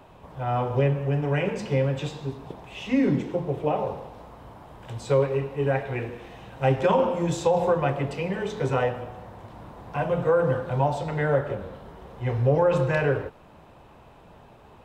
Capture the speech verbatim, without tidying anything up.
uh, when, when the rains came, it just was huge purple flower. And so it, it activated. I don't use sulfur in my containers because I, I'm a gardener. I'm also an American. You know, more is better.